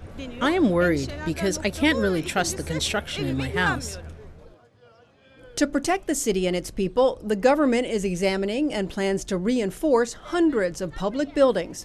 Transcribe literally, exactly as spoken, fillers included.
I am worried because I can't really trust the construction in my house. To protect the city and its people, the government is examining and plans to reinforce hundreds of public buildings.